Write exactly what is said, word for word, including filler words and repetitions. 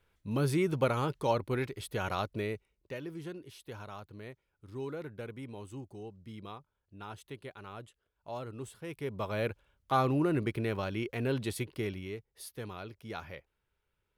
مزید برآں، کارپوریٹ اشتہارات نے ٹیلی ویژن اشتہارات میں رولر ڈربی موضوع کو بیمہ، ناشتے کے اناج اور نسخے کے بغیر قانوناً بکنے والی اینالجیسک کے لیے استعمال کیا ہے۔